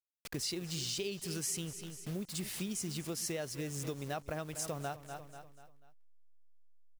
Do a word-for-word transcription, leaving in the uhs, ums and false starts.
Fica cheio de jeitos, assim, muito difíceis de você, às vezes, dominar para realmente se tornar